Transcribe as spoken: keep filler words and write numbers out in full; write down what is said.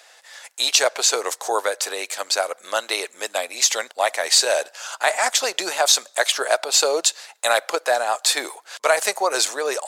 Each episode of Corvette Today comes out Monday at midnight Eastern. Like I said, I actually do have some extra episodes, and I put that out too. But I think what is really